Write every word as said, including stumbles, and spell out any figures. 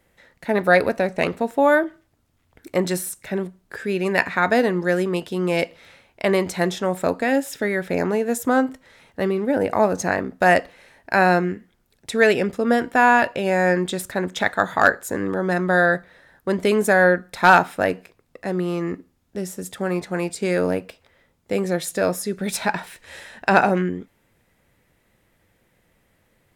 kind of write what they're thankful for, and just kind of creating that habit and really making it an intentional focus for your family this month. I mean, really all the time, but um, to really implement that and just kind of check our hearts and remember when things are tough, like, I mean, this is twenty twenty-two, like things are still super tough. Um,